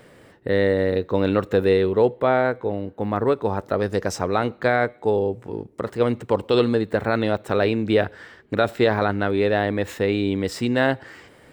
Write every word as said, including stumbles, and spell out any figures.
eh, con el norte de Europa, con, con Marruecos a través de Casablanca, con, prácticamente por todo el Mediterráneo hasta la India, gracias a las navieras M C I y Messina.